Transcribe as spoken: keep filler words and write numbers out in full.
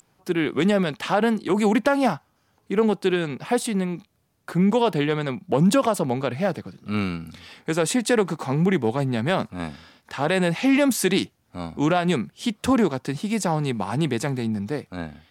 것들을 왜냐하면 다른 여기 우리 땅이야 이런 것들은 할 수 있는 근거가 되려면 먼저 가서 뭔가를 해야 되거든요. 음. 그래서 실제로 그 광물이 뭐가 있냐면 네. 달에는 헬륨 쓰리, 어. 우라늄, 히토류 같은 희귀 자원이 많이 매장돼 있는데 네.